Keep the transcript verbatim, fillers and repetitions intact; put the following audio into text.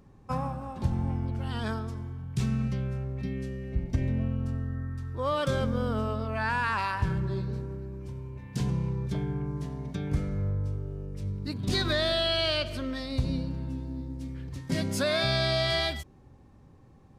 Whatever I need, you give it to me. It takes